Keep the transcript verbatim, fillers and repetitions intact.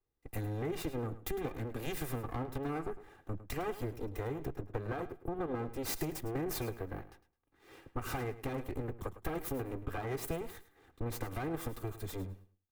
En lees je de notulen en brieven van de ambtenaren, dan krijg je het idee dat het beleid ondermand steeds menselijker werd. Maar ga je kijken in de praktijk van de Libraiensteeg, dan is daar weinig van terug te zien.